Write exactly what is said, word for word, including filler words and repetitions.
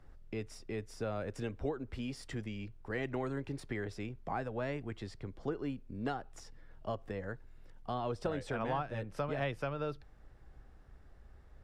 It's it's uh, it's an important piece to the Grand Northern Conspiracy, by the way, which is completely nuts up there. Uh, I was telling right, Sir and Matt a lot, that and some, yeah. hey, some of those